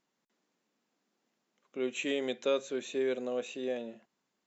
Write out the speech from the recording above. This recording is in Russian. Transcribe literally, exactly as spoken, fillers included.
включи имитацию северного сияния